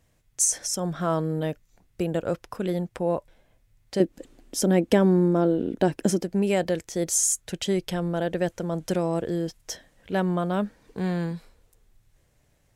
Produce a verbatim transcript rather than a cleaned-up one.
som han binder upp kolin på. Typ sån här gammal, alltså typ medeltids tortyrkammare, du vet, där man drar ut lämmarna. Mm.